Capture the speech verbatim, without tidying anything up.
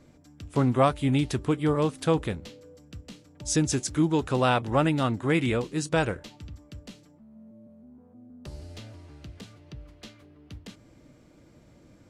For Ngrok you need to put your oath token. Since it's Google Colab running on Gradio is better.